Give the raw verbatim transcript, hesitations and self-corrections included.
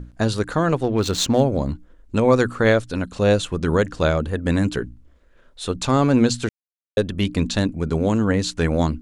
As the carnival was a small one, no other craft in a class with the Red Cloud had been entered, so Tom and Mister had to be content with the one race they won.